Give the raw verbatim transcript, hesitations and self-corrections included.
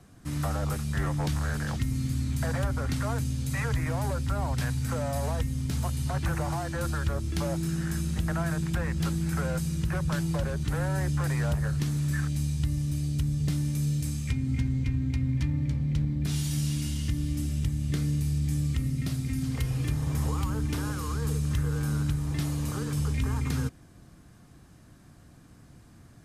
Oh, that looks beautiful, clear deal. It has a stark beauty all its own. It's uh, like much of the high desert of uh, the United States. It's uh, different, but it's very pretty out here.